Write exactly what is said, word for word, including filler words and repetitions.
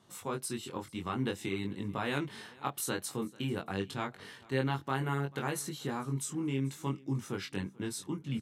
freut sich auf die Wanderferien in Bayern, abseits vom Ehealltag, der nach beinahe dreißig Jahren zunehmend von Unverständnis und Liebe